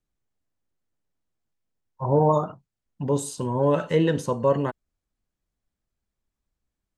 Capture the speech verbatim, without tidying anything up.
هو بص، ما هو ايه اللي مصبرنا؟